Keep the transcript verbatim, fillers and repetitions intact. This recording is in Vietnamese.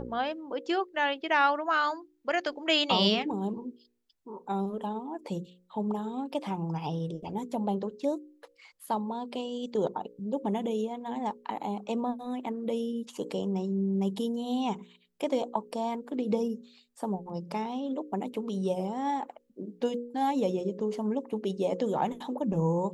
mới bữa trước đây chứ đâu, đúng không? Bữa đó tôi cũng đi Ừ nè. đúng rồi. Ừ đó thì hôm đó cái thằng này là nó trong ban tổ chức, xong á cái tôi gọi lúc mà nó đi á nói là à, à, em ơi anh đi sự kiện này này kia nha, cái tôi ok anh cứ đi đi. Xong rồi cái lúc mà nó chuẩn bị về á, tôi nó nói giờ về cho tôi, xong lúc chuẩn bị về tôi gọi nó không có được.